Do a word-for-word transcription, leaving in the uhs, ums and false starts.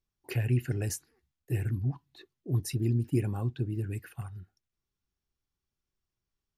Carrie verlässt der Mut und sie will mit ihrem Auto wieder wegfahren.